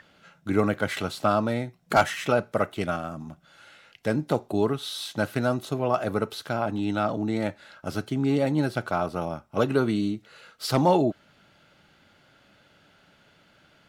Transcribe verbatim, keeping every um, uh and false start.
Kdo nekašle s námi, kašle proti nám. Tento kurz nefinancovala Evropská ani jiná unie a zatím jej ani nezakázala. Ale kdo ví, samou